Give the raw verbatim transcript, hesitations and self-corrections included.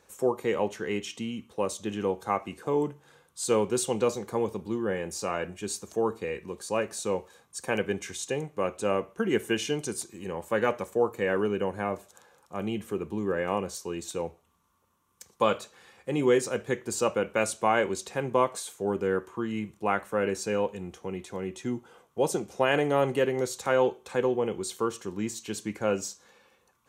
four K Ultra H D plus digital copy code. So this one doesn't come with a Blu-ray inside, just the four K it looks like. So it's kind of interesting, but uh, pretty efficient. It's, you know, if I got the four K, I really don't have a need for the Blu-ray, honestly. So, but anyways, I picked this up at Best Buy. It was ten bucks for their pre-Black Friday sale in twenty twenty-two. Wasn't planning on getting this title title when it was first released, just because